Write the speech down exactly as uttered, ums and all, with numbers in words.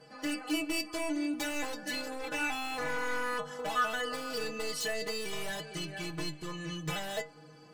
की भी तुम बात उड़ाओ, आलिम शरीयत की भी तुम बात